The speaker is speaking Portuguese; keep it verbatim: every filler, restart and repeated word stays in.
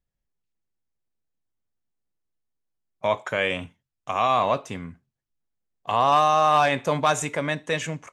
Ok. Ah, ótimo. Ah, então basicamente tens um